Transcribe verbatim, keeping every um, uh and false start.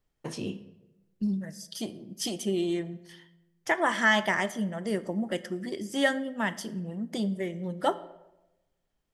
Chị. Nhưng mà chị chị thì chắc là hai cái thì nó đều có một cái thú vị riêng, nhưng mà chị muốn tìm về nguồn gốc.